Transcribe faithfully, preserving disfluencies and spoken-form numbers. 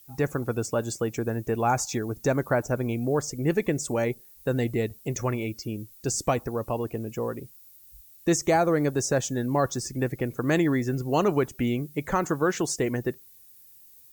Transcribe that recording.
different for this legislature than it did last year, with Democrats having a more significant sway than they did in twenty eighteen, despite the Republican majority. This gathering of the session in March is significant for many reasons, one of which being a controversial statement that